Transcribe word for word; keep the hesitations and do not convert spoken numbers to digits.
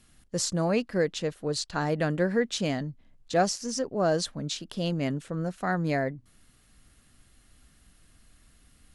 The snowy kerchief was tied under her chin, just as it was when she came in from the farmyard.